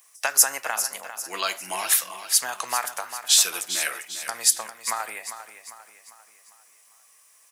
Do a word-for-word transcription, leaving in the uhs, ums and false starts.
tak zaneprázdnil. We're like Martha. Sme ako Marta, instead of Mary. Namiesto Márie.